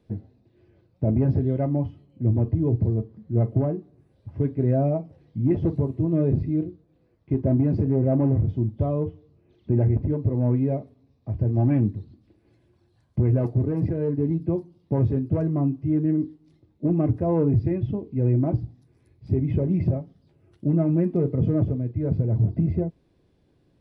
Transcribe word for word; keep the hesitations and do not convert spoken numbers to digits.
También celebramos los motivos por lo, lo cual fue creada, y es oportuno decir que también celebramos los resultados de la gestión promovida hasta el momento, pues la ocurrencia del delito porcentual mantiene un marcado descenso y además se visualiza un aumento de personas sometidas a la justicia